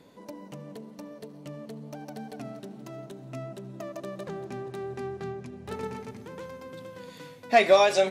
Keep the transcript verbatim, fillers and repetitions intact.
Hey guys, I'm